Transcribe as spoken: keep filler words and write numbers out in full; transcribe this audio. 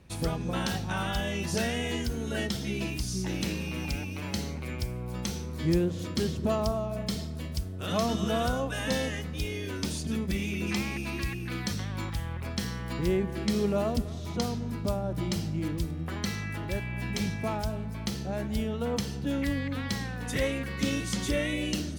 from my eyes and let me see just the spark of love that used to be. If you love somebody new, let me find a new love too. Take these chains